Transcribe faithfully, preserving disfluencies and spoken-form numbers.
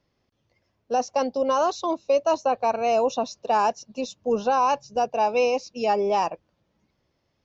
Les cantonades són fetes de carreus estrats disposats de través i al llarg.